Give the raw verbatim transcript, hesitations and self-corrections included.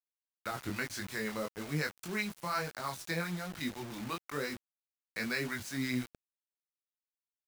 Doctor Mixon came up, and we had three fine, outstanding young people who looked great, and they received